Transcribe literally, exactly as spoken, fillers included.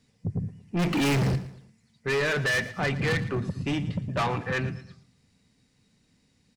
It is rare that I get to sit down and